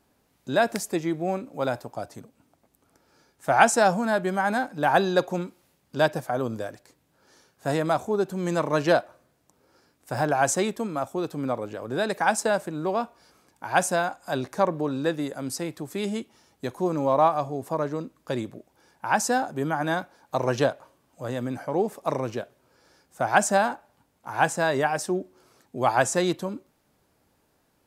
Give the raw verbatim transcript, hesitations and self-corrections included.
لا تستجيبون ولا تقاتلون. فعسى هنا بمعنى لعلكم لا تفعلون ذلك، فهي مأخوذة من الرجاء، فهل عسيتم مأخوذة من الرجاء، ولذلك عسى في اللغة عسى الكرب الذي أمسيت فيه يكون وراءه فرج قريب، عسى بمعنى الرجاء وهي من حروف الرجاء، فعسى عسى يعسو وعسيتم